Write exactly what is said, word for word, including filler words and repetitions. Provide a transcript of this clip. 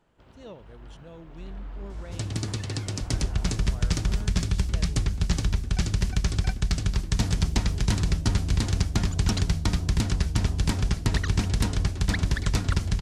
Still, there was no wind or rain.